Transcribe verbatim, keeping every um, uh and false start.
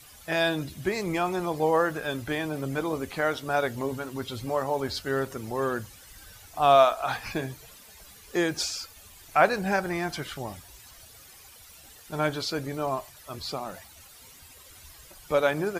And being young in the Lord and being in the middle of the charismatic movement, which is more Holy Spirit than Word, uh, it's I didn't have any answers for him. And I just said, you know, I'm sorry. But I knew that